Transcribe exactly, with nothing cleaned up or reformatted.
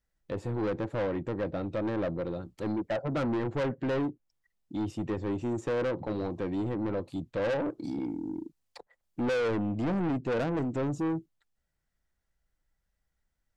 ese juguete favorito que tanto anhelas, ¿verdad? En mi caso también fue el Play y si te soy sincero, como te dije, me lo quitó y lo vendió literal, entonces